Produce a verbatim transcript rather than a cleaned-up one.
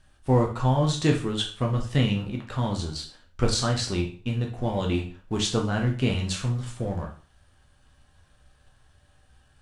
For a cause differs from a thing it causes, precisely in the quality which the latter gains from the former.